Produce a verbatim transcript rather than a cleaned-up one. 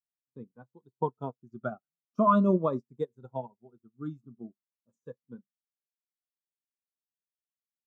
think. That's what this podcast is about. Trying always to get to the heart of what is a reasonable assessment